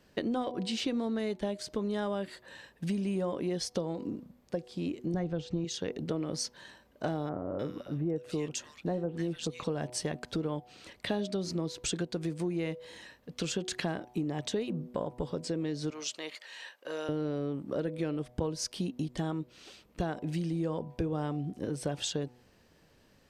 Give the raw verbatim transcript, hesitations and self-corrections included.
No, dzisiaj mamy, tak jak wspomniałam, Wilio jest to taki najważniejszy do nas Uh, wieczór, wieczór, najważniejsza kolacja, którą każdy z nas przygotowuje troszeczkę inaczej, bo pochodzimy z różnych uh, regionów Polski i tam ta Wilio była zawsze